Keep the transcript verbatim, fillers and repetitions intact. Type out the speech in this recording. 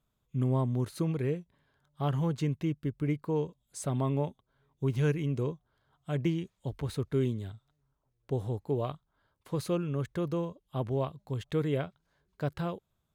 ᱱᱚᱶᱟ ᱢᱚᱨᱥᱩᱢ ᱨᱮ ᱟᱨᱦᱚᱸ ᱡᱤᱱᱛᱤ ᱯᱤᱯᱲᱤ ᱠᱚ ᱥᱟᱢᱟᱝᱚᱜ ᱩᱭᱦᱟᱹᱨ ᱤᱧ ᱫᱚ ᱟᱹᱰᱤᱭ ᱚᱯᱚᱥᱚᱴᱚᱭᱤᱧᱟᱹ ᱾ ᱯᱳᱦᱳ ᱠᱚᱣᱟᱜ ᱯᱷᱚᱥᱚᱞ ᱱᱚᱥᱴᱚ ᱫᱚ ᱟᱵᱚᱣᱟᱜ ᱠᱚᱥᱴᱚ ᱨᱮᱭᱟᱜ ᱠᱟᱛᱷᱟ ᱾